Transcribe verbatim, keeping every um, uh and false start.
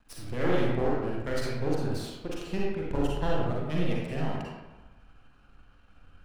It's very important and pressing business, which can't be postponed on any account.